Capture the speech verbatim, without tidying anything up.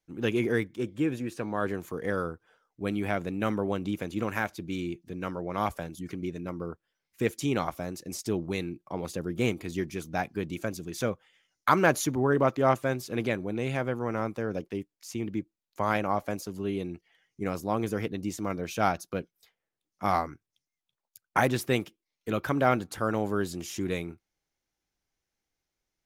like it, or it gives you some margin for error when you have the number one defense. You don't have to be the number one offense. You can be the number fifteen offense and still win almost every game because you're just that good defensively. So I'm not super worried about the offense. And again, when they have everyone on there, like they seem to be fine offensively, and you know, as long as they're hitting a decent amount of their shots. But um, I just think it'll come down to turnovers and shooting.